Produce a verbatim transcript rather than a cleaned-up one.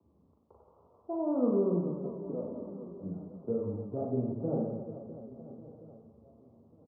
Oh, yeah. So, that being said,